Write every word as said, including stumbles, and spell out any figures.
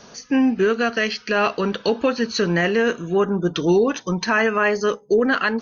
Bürgerrechtler und Oppositionelle wurden bedroht und teilweise ohne Anklage